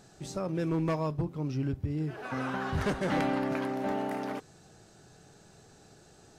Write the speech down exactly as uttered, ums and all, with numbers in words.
Tu sais, même au marabout, comme je le payais.